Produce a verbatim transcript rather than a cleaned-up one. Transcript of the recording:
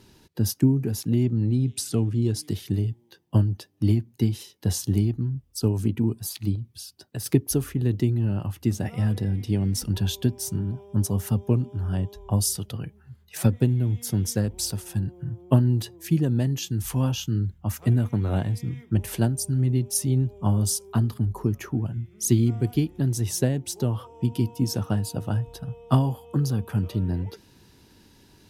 dass du das Leben liebst, so wie es dich lebt, und lebt dich das Leben, so wie du es liebst. Es gibt so viele Dinge auf dieser Erde, die uns unterstützen, unsere Verbundenheit auszudrücken, die Verbindung zu uns selbst zu finden. Und viele Menschen forschen auf inneren Reisen mit Pflanzenmedizin aus anderen Kulturen. Sie begegnen sich selbst, doch wie geht diese Reise weiter? Auch unser Kontinent